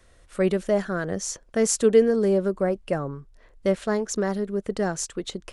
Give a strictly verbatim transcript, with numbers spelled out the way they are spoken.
Freed of their harness, they stood in the lee of a great gum, their flanks matted with the dust which had